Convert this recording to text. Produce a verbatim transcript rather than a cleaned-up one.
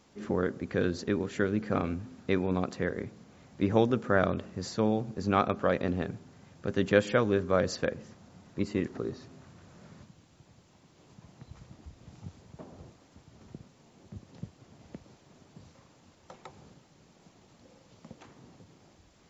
for it, because it will surely come, it will not tarry. Behold the proud, his soul is not upright in him, but the just shall live by his faith. Be seated, please.